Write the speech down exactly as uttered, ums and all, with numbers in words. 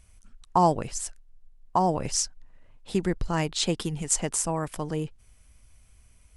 Always, always, he replied, shaking his head sorrowfully.